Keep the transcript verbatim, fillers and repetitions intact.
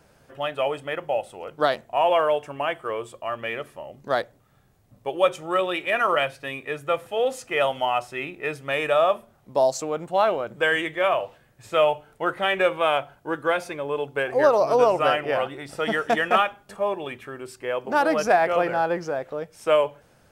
Airplanes always made of balsa wood. Right. All our ultra micros are made of foam. Right. But what's really interesting is the full-scale Mossy is made of balsa wood and plywood. There you go. So we're kind of uh, regressing a little bit here little, from the design bit, yeah. world. So you're you're not totally true to scale, but not we'll exactly, let you go there. Not exactly. So